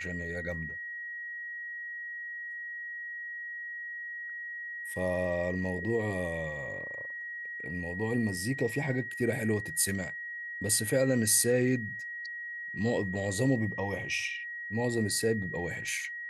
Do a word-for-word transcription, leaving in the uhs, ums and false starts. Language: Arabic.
عشان هي جامدة. فالموضوع الموضوع المزيكا فيه حاجات كتيرة حلوة تتسمع، بس فعلا السايد مع- معظمه بيبقى وحش، معظم السايد بيبقى وحش.